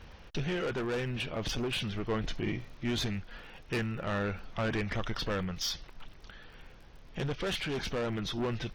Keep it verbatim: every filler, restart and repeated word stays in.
So here are the range of solutions we're going to be using in our iodine clock experiments. In the first three experiments, one to